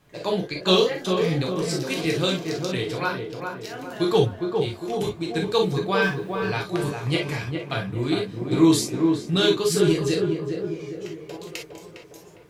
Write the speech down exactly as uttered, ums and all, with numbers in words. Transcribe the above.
lại có một cái cớ cho cái hành động quân sự quyết liệt hơn để chống lại. Cuối cùng, cuối cùng thì khu vực bị tấn công vừa qua là khu vực nhạy cảm ở núi Druze, nơi có sự hiện diện